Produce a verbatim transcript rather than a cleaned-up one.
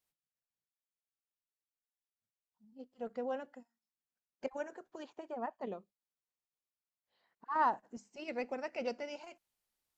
Ay, pero qué bueno que, qué bueno que pudiste llevártelo. Ah, sí, recuerda que yo te dije